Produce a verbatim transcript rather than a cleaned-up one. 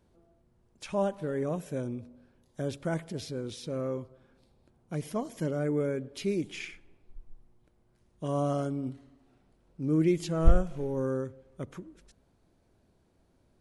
taught very often as practices, so I thought that I would teach on mudita or a,